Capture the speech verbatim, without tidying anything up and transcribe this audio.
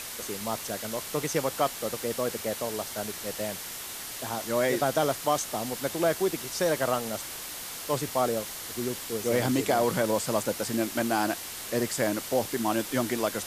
siinä matsia. No, toki siellä voit katsoa, että okei, toi tekee tollasta ja nyt me teen tähän Joo, ei... jotain tällaista vastaan, mutta ne tulee kuitenkin selkärangasta tosi paljon juttuja. Joo, eihän mikään urheilu ole sellaista, että sinne mennään erikseen pohtimaan jonkinlaista